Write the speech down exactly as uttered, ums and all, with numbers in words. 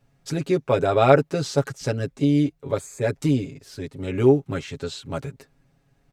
اسلحہ پٲداوار تہٕ سخت صنعتی وصعت سۭتۍ مِلیوٚو معیشتَس مدد۔